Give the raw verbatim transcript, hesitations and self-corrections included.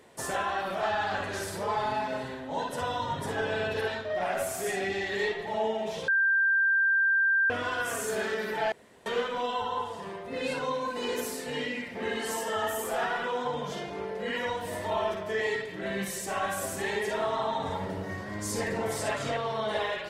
Ça va de soi, on tente de passer l'éponge. Un secret de monde, puis on essuie, plus ça s'allonge, plus on frotte et plus ça s'étend. C'est pour ça qu'il y en a